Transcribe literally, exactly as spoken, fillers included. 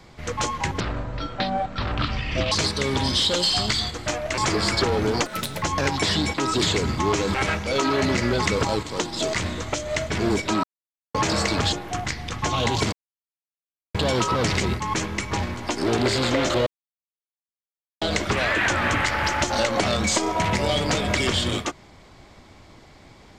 It's dirty shaky. It's turning. M P position. My name is Mesner Alphonse. Who would do distinction? Hi, this is Gary Crosby. Well, this is Rico. I'm Crowd. I am Hans. A lot of medication.